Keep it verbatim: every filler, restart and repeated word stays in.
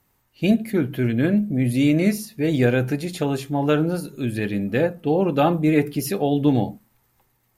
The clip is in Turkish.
Hint kültürünün müziğiniz ve yaratıcı çalışmalarınız üzerinde doğrudan bir etkisi oldu mu?